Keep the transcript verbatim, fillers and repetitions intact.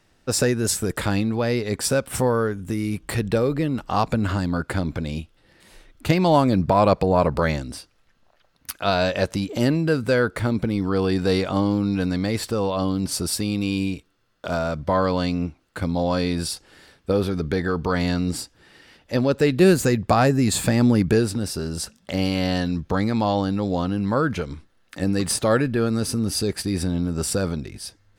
to say this the kind way, except for the Cadogan Oppenheimer Company came along and bought up a lot of brands. Uh, at the end of their company, really, they owned, and they may still own, Sassini, uh, Barling, Camoys. Those are the bigger brands. And what they do is they'd buy these family businesses and bring them all into one and merge them. And they'd started doing this in the sixties and into the seventies.